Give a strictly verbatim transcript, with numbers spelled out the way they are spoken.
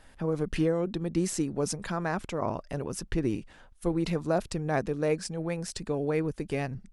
However, Piero de' Medici wasn't come after all, and it was a pity, for we'd have left him neither legs nor wings to go away with again.